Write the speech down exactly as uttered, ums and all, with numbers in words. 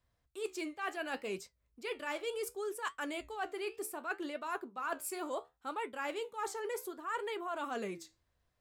ई चिन्ताजनक अछि जे ड्राइविंग स्कूलसँ अनेको अतिरिक्त सबक लेबाक बाद सेहो हमर ड्राइविंग कौशलमे सुधार नहि भऽ रहल अछि।